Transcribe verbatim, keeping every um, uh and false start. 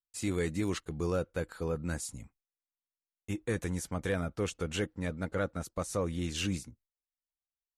Сивая девушка была так холодна с ним. И это несмотря на то, что Джек неоднократно спасал ей жизнь.